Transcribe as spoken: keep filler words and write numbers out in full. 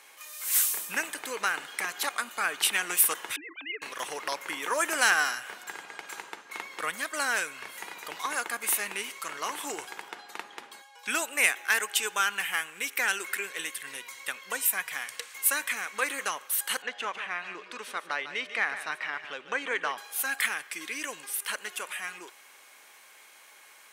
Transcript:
នឹងទទួលបានការចាប់អាំងប៉ាវឈ្នះលុយសុទ្ធរហូតដល់ពីររយដុល្លារប្រញាប់ឡើងកុំឲ្យឱកាសពិសេសនេះកន្លងហួសលោកអ្នកអាចរកជឿបាននៅហាងនេះការលក់គ្រឿងអេឡិចត្រូនិកទាំងបីសាខាសាខាបីរយដប់ស្ថិតនៅជាប់ហាងលក់ទូរស័ព្ទដៃនេះការសាខាផ្លូវបីរយដប់សាខាគិរីរម្យស្ថិតនៅជាប់ហាងលក់